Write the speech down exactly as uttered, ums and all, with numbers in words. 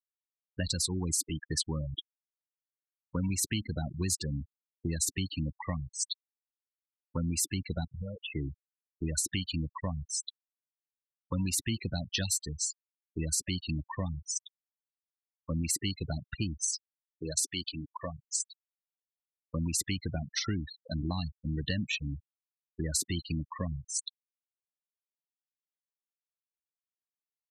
Let us always speak this word. When we speak about wisdom, we are speaking of Christ. When we speak about virtue, we are speaking of Christ. When we speak about justice, we are speaking of Christ. When we speak about peace, we are speaking of Christ. When we speak about truth and life and redemption, we are speaking of Christ.